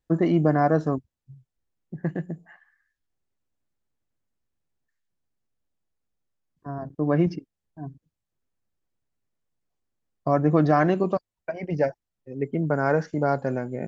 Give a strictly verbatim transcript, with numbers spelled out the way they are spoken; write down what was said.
बोलते ई बनारस हो। हाँ तो वही चीज। हाँ, और देखो जाने को तो कहीं भी जा सकते हैं, लेकिन बनारस की बात अलग है।